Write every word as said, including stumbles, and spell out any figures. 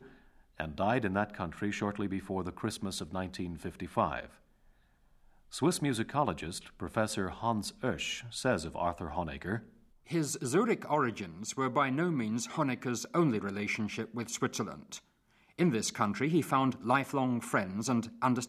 and died in that country shortly before the Christmas of nineteen fifty-five. Swiss musicologist Professor Hans Oesch says of Arthur Honegger, "His Zurich origins were by no means Honegger's only relationship with Switzerland. In this country he found lifelong friends and understanding